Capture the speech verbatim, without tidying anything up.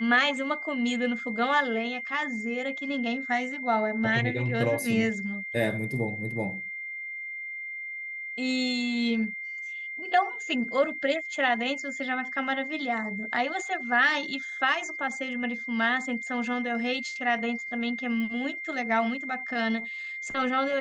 Mais uma comida no fogão a lenha caseira que ninguém faz igual. É A comida é um maravilhoso troço, né? mesmo. É, muito bom, muito bom. E então, assim, Ouro Preto, Tiradentes, você já vai ficar maravilhado. Aí você vai e faz o passeio de Marifumaça entre São João del Rei e Tiradentes também, que é muito legal, muito bacana. São João del